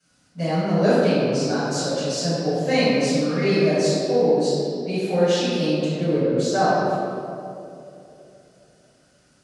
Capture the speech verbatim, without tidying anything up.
Then the lifting was not such a simple thing as Marie had supposed before she came to do it herself.